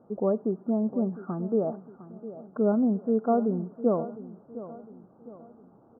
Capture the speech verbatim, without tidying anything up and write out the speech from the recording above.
国际先进行列革命最高领袖